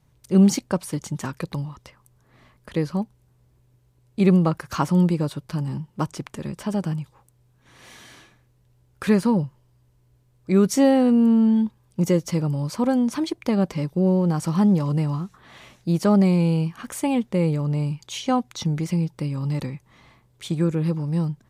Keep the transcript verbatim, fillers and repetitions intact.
음식값을 진짜 아꼈던 것 같아요. 그래서 이른바 그 가성비가 좋다는 맛집들을 찾아다니고. 그래서 요즘 이제 제가 뭐 서른, 삼십 대가 되고 나서 한 연애와 이전에 학생일 때 연애, 취업 준비생일 때 연애를 비교를 해보면